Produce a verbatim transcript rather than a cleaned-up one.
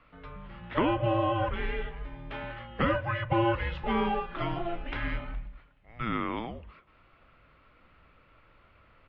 Come on in, everybody's welcome in now.